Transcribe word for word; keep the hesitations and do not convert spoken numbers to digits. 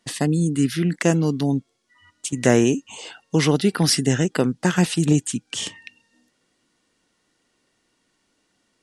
La famille des Vulcanodontidae, aujourd'hui considérée comme paraphylétique.